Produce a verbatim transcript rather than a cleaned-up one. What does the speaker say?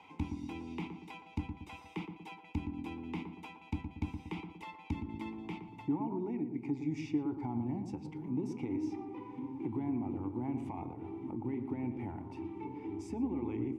You're all related because you share a common ancestor. In this case, a grandmother, a grandfather, a great-grandparent. Similarly,